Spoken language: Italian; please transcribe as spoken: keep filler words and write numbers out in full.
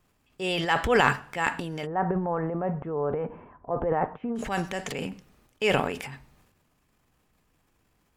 e la polacca in La bemolle maggiore, opera cinquantatré, eroica.